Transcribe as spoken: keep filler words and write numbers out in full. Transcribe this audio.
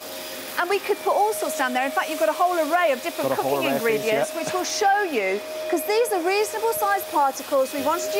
And we could put all sorts down there. In fact, you've got a whole array of different cooking ingredients, things, yeah. which will show you, because these are reasonable sized particles. We wanted you